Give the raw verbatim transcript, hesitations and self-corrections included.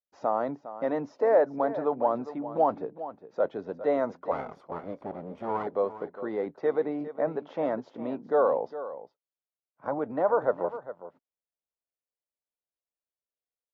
signed, and instead went to the ones he wanted, such as a dance class where he could enjoy both the creativity and the chance to meet girls. I would never have